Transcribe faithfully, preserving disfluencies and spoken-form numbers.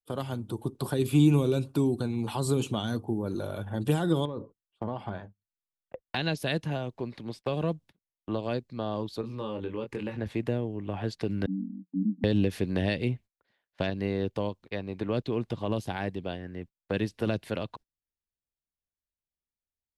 صراحة انتوا كنتوا خايفين ولا انتوا كان الحظ مش معاكم ولا كان في حاجة غلط صراحة يعني؟ انا ساعتها كنت مستغرب لغايه ما وصلنا للوقت اللي احنا فيه ده، ولاحظت ان اللي في النهائي. فيعني توق... يعني دلوقتي قلت خلاص عادي بقى، يعني باريس طلعت فرقه